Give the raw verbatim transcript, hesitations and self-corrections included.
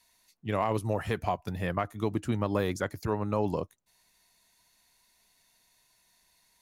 you know, I was more hip hop than him. I could go between my legs. I could throw a no look.